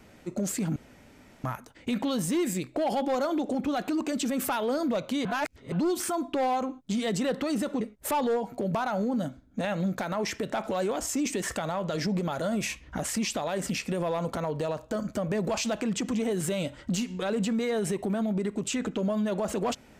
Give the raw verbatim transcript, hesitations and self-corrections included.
foi confirmada. Inclusive, corroborando com tudo aquilo que a gente vem falando aqui, do Santoro, de, é, diretor executivo, falou com o Baraúna, né, num canal espetacular. Eu assisto esse canal da Ju Guimarães, assista lá e se inscreva lá no canal dela tam, também. Eu gosto daquele tipo de resenha, de, ali de mesa, comendo um biricutico, tomando um negócio, eu gosto